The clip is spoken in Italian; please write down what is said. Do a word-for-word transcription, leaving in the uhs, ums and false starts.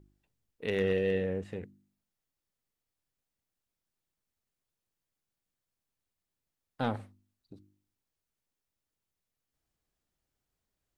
E, sì. Ah, sì.